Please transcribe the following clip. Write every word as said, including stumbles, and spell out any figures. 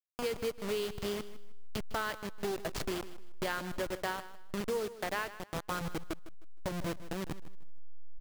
ꯌꯖꯤꯠꯔꯦꯅꯤ ꯏꯄꯥ ꯏꯄꯨ ꯑꯁꯤ ꯌꯥꯝꯗ꯭ꯔꯕꯗ ꯃꯤꯑꯣꯏ ꯇꯔꯥꯒꯤ ꯃꯃꯥꯡꯗꯗꯤ ꯈꯣꯡꯖꯟ